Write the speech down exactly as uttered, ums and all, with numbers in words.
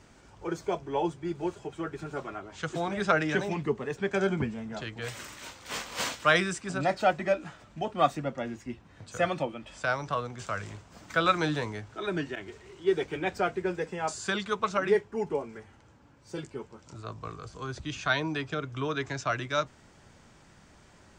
और इसका ब्लाउज भी बहुत खूबसूरत डिजाइन सा बना हुआ है, शिफॉन की साड़ी है, शिफॉन के ऊपर, इसमें कलर भी मिल जाएंगे। ठीक है, प्राइस इसकी सर? नेक्स्ट आर्टिकल बहुत मुनासिब है प्राइस इसकी, सेवन थाउजेंड सेवन थाउजेंड की साड़ी है, कलर मिल जाएंगे, कलर मिल जाएंगे। ये देखें नेक्स्ट आर्टिकल देखें आप, सिल्क के ऊपर साड़ी, टू टोन में सिल्क के ऊपर, जबरदस्त। और इसकी शाइन देखें और ग्लो देखें साड़ी का,